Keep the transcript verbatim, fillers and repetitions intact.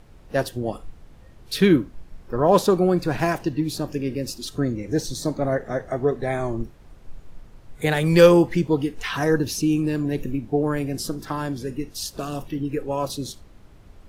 That's one. Two, they're also going to have to do something against the screen game. This is something I, I, I wrote down. And I know people get tired of seeing them. They can be boring, and sometimes they get stuffed and you get losses.